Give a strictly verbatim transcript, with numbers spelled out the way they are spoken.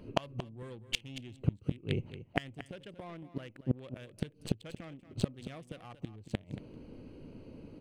of the world changes completely. And to touch upon like uh, to, to touch on something else that Opti was saying,